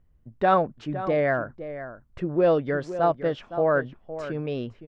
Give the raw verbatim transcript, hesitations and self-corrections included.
Don't you Don't dare, you dare to will your to selfish, selfish horde to me.